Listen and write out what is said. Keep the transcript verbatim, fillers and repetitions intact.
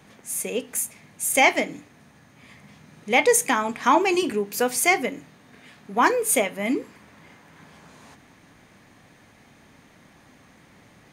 six, seven. Let us count how many groups of seven. one seven,